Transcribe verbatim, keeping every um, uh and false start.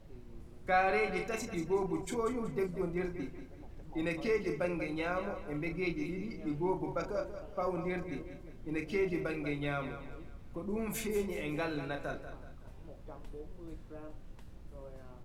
kareje tati gobo coyo deggondirde ina keedi bange ñaamo e mbegeeje ɗiɗi ɗi goobo baka pawdirde ina keedi bange ñaamo ko ɗum feeñi e ngal natal.